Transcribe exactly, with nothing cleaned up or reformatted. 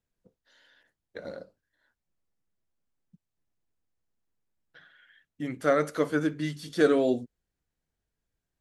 Yani internet kafede bir iki kere oldu.